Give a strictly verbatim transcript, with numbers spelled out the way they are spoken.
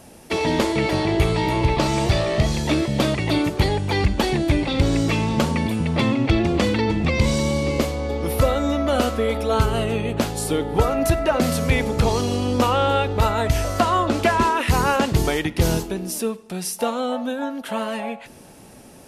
ฟังและมาไปไกลสักวันถ้าดังจะมีผู้คนมากมายต้องการไม่ได้เกิดเป็นซุปเปอร์สตาร์เหมือนใคร